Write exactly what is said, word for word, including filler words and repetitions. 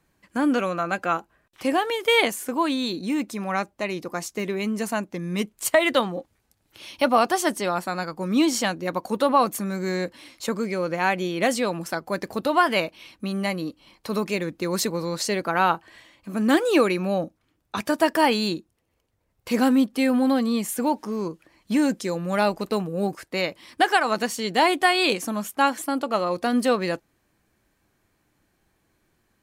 なんだろうな、なんか手紙ですごい勇気もらったりとかしてる演者さんってめっちゃいると思う。やっぱ私たちはさ、なんかこうミュージシャンってやっぱ言葉を紡ぐ職業であり、ラジオもさこうやって言葉でみんなに届けるっていうお仕事をしてるから、やっぱ何よりも温かい手紙っていうものにすごく勇気をもらうことも多くて、だから私大体そのスタッフさんとかがお誕生日だ